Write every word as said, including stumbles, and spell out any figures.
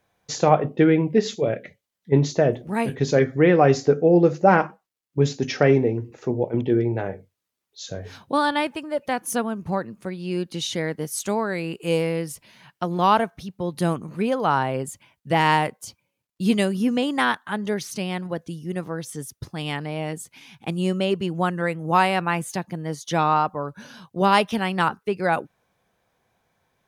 started doing this work instead. Right. Because I've realized that all of that was the training for what I'm doing now. So, well, and I think that that's so important for you to share this story is a lot of people don't realize that, you know, you may not understand what the universe's plan is, and you may be wondering, why am I stuck in this job, or why can I not figure out